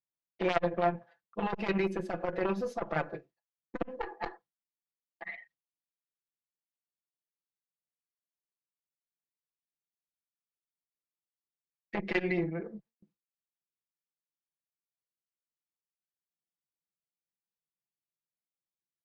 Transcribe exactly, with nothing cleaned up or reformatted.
Claro, claro. Como quien dice, zapatero a sus zapatos. Qué lindo.